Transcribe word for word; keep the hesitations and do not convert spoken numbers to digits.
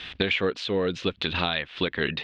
Their short swords lifted high flickered